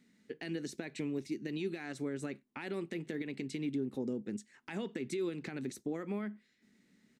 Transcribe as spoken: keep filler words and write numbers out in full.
end of the spectrum with you, than you guys, whereas like I don't think they're going to continue doing cold opens. I hope they do and kind of explore it more.